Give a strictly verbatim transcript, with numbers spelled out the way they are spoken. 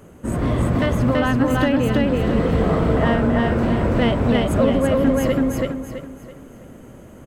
First of all, I'm Australian, Australian. Um, um, but yes, all the way from Switzerland.